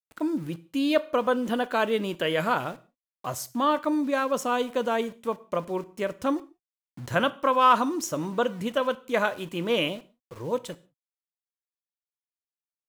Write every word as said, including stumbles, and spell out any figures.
वित्तीयप्रबन्धनकार्यनीतयः अस्माकं व्यावसायिकदायित्वप्रपूर्त्यर्थं धनप्रवाहं संवर्धितवत्यः इति मे रोचते।